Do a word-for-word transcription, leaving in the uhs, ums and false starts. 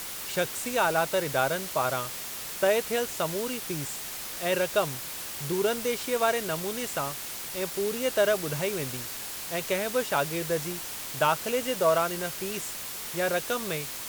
शख़्सी आलातर इदारनि पारां तइ थियल समूरी फ़ीस ऐं रक़म दूरंदेशीअ वारे नमूने सां ऐं पूरीअ तरह ॿुधाई वेंदी ऐं कंहिं बि शागिर्द जी दाख़िले जे दौरान इन फ़ीस या रक़म में